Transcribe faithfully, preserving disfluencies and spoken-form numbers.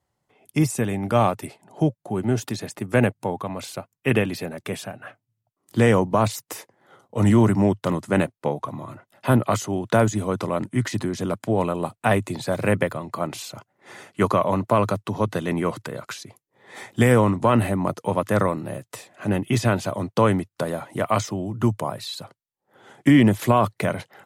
Isselin Gaati hukkui mystisesti venepoukamassa edellisenä kesänä. Leo Bast on juuri muuttanut venepoukamaan. Hän asuu täysihoitolan yksityisellä puolella äitinsä Rebekan kanssa, joka on palkattu hotellin johtajaksi. Leon vanhemmat ovat eronneet. Hänen isänsä on toimittaja ja asuu Dubaissa. Yne Flaker